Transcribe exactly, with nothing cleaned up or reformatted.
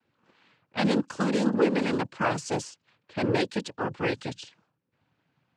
Any common women in the process can make it or break it.